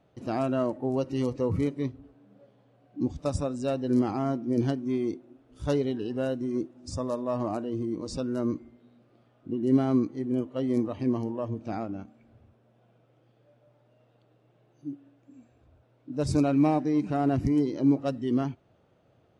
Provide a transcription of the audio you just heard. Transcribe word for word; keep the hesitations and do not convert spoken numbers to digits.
تعالى وقوته وتوفيقه. مختصر زاد المعاد من هدي خير العباد صلى الله عليه وسلم للإمام ابن القيم رحمه الله تعالى. درسنا الماضي كان في المقدمة